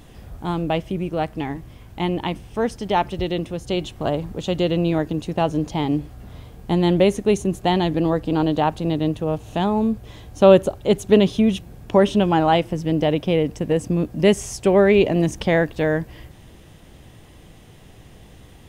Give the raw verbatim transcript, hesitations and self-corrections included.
um, by Phoebe Gleckner. And I first adapted it into a stage play, which I did in New York in two thousand ten. And then basically since then I've been working on adapting it into a film. So it's it's been a huge portion of my life has been dedicated to this mo this story and this character.